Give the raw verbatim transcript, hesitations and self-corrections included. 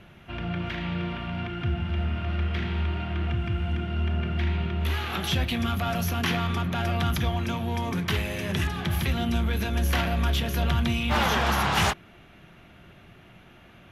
I'm checking my vital signs, drawing my battle lines, going to war again. Feeling the rhythm inside of my chest, all I need is just